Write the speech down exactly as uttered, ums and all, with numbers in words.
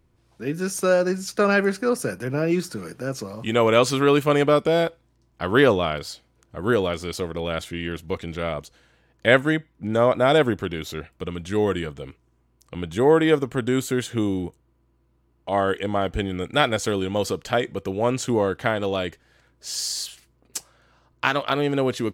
They just uh, they just don't have your skill set. They're not used to it. That's all. You know what else is really funny about that? I realize, I realized this over the last few years booking jobs. Every no, not every producer, but a majority of them, a majority of the producers who are, in my opinion, not necessarily the most uptight, but the ones who are kind of like, I don't, I don't even know what you would